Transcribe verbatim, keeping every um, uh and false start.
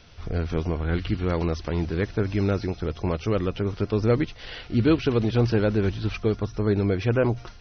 w rozmowach Elki. Była u nas pani dyrektor gimnazjum, która tłumaczyła, dlaczego chce to zrobić. I był przewodniczący Rady Rodziców Szkoły Podstawowej numer siedem,